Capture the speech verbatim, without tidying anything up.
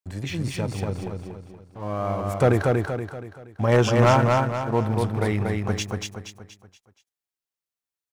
в две тысячи десятом году. Во-вторых, моя жена родом из Украины, почти, почти, почти, почти.